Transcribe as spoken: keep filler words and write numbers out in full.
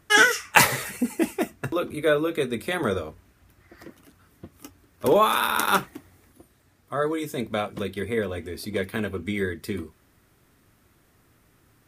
Look, you gotta look at the camera though. Wow! Alright, what do you think about like your hair like this? You got kind of a beard too.